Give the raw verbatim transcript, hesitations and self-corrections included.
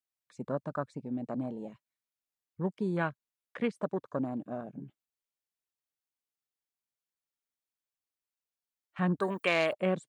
kaksituhattakaksikymmentäneljä. Lukija Krista Putkonen-Örn. Hän tunkee Erzbergin